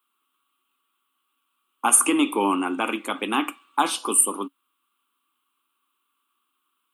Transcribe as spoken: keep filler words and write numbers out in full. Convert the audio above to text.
Azkenekoon aldarrikapenak asko zorrotz